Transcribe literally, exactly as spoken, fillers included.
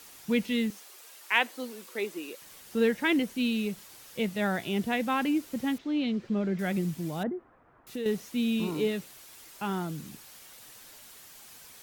which is absolutely crazy. So they're trying to see if there are antibodies potentially in Komodo dragon blood to see mm. if um,